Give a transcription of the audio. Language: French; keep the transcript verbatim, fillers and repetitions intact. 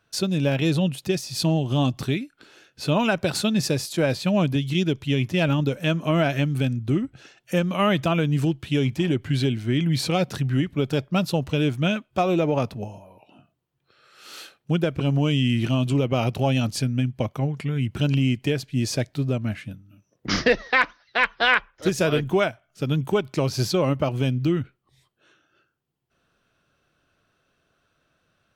personne et la raison du test y sont rentrés. Selon la personne et sa situation, un degré de priorité allant de M un à M vingt-deux, M un étant le niveau de priorité le plus élevé, lui sera attribué pour le traitement de son prélèvement par le laboratoire. Moi, d'après moi, il est rendu au laboratoire, ils n'en tiennent même pas compte. Là. Ils prennent les tests et ils sacent tout dans la machine. Tu sais, ça donne quoi? Ça donne quoi de classer ça, un par vingt-deux?